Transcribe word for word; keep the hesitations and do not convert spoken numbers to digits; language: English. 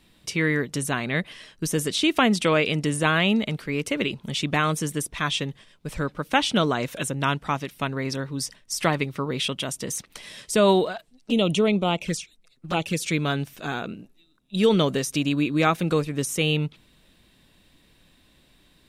interior designer, who says that she finds joy in design and creativity, and she balances this passion with her professional life as a nonprofit fundraiser who's striving for racial justice. So, uh, you know, during Black History, Black History Month, um, you'll know this, Dee Dee, we, we often go through the same